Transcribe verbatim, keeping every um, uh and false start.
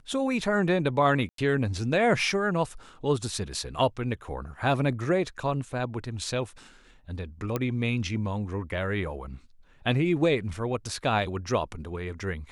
So we turned into Barney Kiernan's, and there, sure enough, was the citizen up in the corner, having a great confab with himself and that bloody mangy mongrel Gary Owen, and he waiting for what the sky would drop in the way of drink.